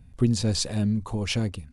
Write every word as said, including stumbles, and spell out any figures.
Princess M. Korchagin.